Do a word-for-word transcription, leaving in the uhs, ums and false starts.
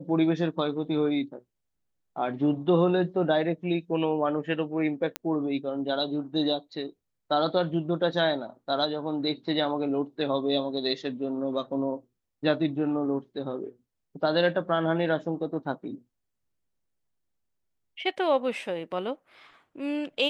পরিবেশের ক্ষয়ক্ষতি হয়েই থাকে। আর যুদ্ধ হলে তো ডাইরেক্টলি কোনো মানুষের উপর ইম্প্যাক্ট পড়বেই, কারণ যারা যুদ্ধে যাচ্ছে তারা তো আর যুদ্ধটা চায় না। তারা যখন দেখছে যে আমাকে লড়তে হবে, আমাকে দেশের জন্য বা কোনো জাতির জন্য লড়তে হবে, তাদের একটা প্রাণহানির আশঙ্কা তো থাকেই। সে তো অবশ্যই, বলো। উম, এই